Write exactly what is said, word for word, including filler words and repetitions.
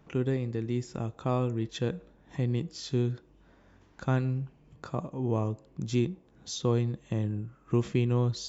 included in the list are Karl Richard Hanitsch, Kanwaljit Soin and Rufino